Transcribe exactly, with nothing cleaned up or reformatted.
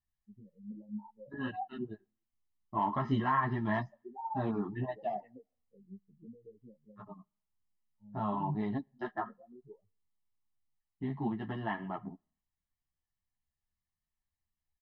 เป็นอะไรมาเลยอ่าอ่าอ๋อก็ซีล่าใช่ไหมที่ล่าเออไม่แน่ใจสนุกผมผมก็ไม่ได้เทียบเลยอ๋ออ๋อโอเคถ้าจะจแต่ก็ไม่ถูกำที่กูจะเป็นแหล่งแบบ